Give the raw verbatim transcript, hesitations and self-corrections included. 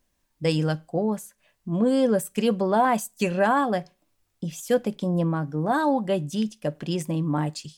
Доила коз, мыла, скребла, стирала и все-таки не могла угодить капризной мачехе.